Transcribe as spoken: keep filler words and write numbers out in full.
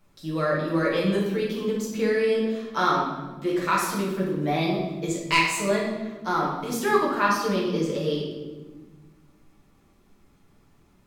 You are you are in the Three Kingdoms period. Um, the costuming for the men is excellent. Um, historical costuming is a